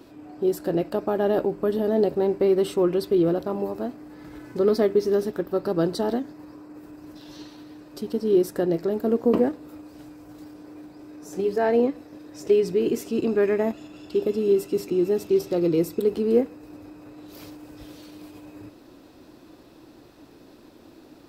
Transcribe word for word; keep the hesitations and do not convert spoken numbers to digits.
ये इसका नेक का पार्ट आ रहा है। ऊपर जो है ना नेक लाइन पे इधर शोल्डर्स पे ये वाला काम हुआ हुआ है। दोनों साइड पे इसी तरह से कटवर्क का बंच आ रहा है। ठीक है जी, ये इसका नेक लाइन का लुक हो गया। स्लीव्स आ रही हैं, स्लीव्स भी इसकी एम्ब्रॉयडर्ड है। ठीक है जी, ये इसकी स्लीव्स हैं। स्लीव्स के आगे लेस भी लगी हुई है।